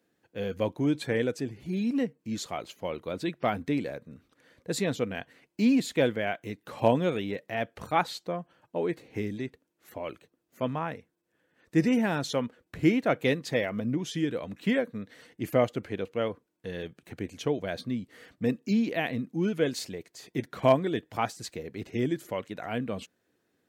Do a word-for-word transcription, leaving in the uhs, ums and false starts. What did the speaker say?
øh, hvor Gud taler til hele Israels folk, og altså ikke bare en del af den. Der siger han sådan her: I skal være et kongerige af præster og et helligt folk for mig. Det er det her, som Peter gentager, men nu siger det om kirken i første Peters brev, øh, kapitel to, vers ni. Men I er en udvalgt slægt, et kongeligt præsteskab, et helligt folk, et ejendoms